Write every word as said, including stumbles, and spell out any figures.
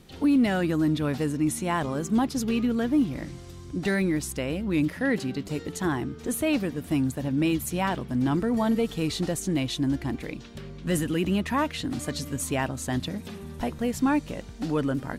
We know you'll enjoy visiting Seattle as much as we do living here. During your stay, we encourage you to take the time to savor the things that have made Seattle the number one vacation destination in the country. Visit leading attractions such as the Seattle Center, Pike Place Market, Woodland Park